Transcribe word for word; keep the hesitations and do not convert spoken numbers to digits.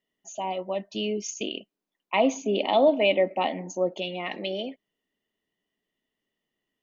Say, what do you see? I see elevator buttons looking at me.